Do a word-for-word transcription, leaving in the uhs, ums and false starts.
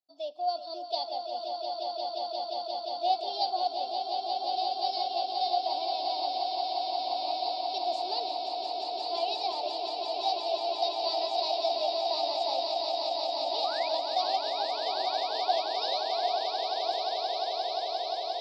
देखो अब हम क्या करते हैं, देख लिया बहुत चलो बहन कि दुश्मन खाई जा रही है, इधर तानाशाही, इधर देखो तानाशाही, लगता है कि